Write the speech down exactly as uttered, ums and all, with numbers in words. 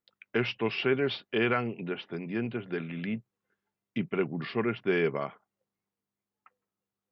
Estos seres eran descendientes de Lilith y precursores de Eva.